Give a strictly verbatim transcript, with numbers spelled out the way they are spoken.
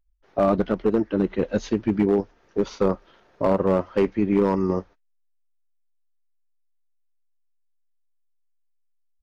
uh, that are present like uh, S A P B O yes, uh, or uh, Hyperion.